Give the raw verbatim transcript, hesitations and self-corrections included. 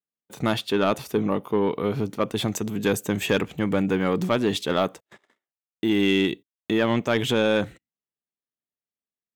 piętnaście lat w tym roku, w dwa tysiące dwudziestym w sierpniu będę miał dwadzieścia lat i ja mam tak, że